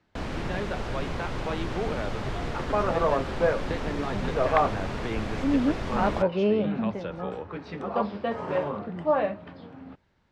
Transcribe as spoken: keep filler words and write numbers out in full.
You know that why that's why you brought her because don't like look down her for being this different. 아 거기. 붙어요.